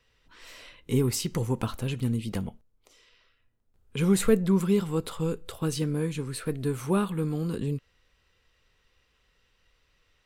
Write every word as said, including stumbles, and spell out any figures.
Et aussi pour vos partages, bien évidemment. Je vous souhaite d'ouvrir votre troisième œil, je vous souhaite de voir le monde d'une